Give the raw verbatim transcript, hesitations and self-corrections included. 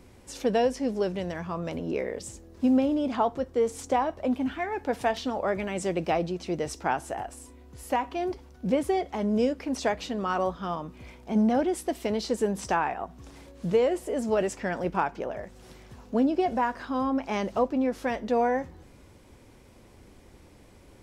For those who've lived in their home many years, you may need help with this step and can hire a professional organizer to guide you through this process. Second, visit a new construction model home and notice the finishes and style. This is what is currently popular. When you get back home and open your front door,